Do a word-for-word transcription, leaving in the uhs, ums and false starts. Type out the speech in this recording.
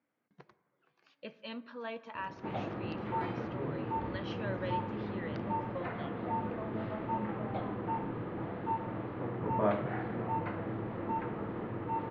It's impolite to ask a tree for its story unless you are ready to hear it in full length. What?